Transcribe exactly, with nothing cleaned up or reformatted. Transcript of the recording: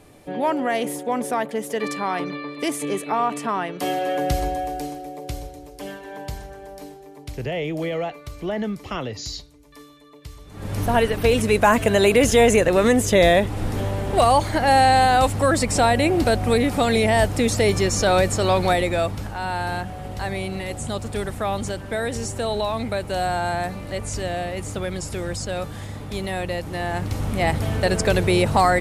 One race, one cyclist at a time. This is our time. Today we're at Blenheim Palace. So how does it feel to be back in the leaders' jersey at the women's chair? Well, uh, of course exciting, but we've only had two stages, so it's a long way to go. Uh, I mean, it's not the Tour de France. At Paris is still long, but uh, it's uh, it's the women's tour, so you know that uh, yeah, that it's going to be hard.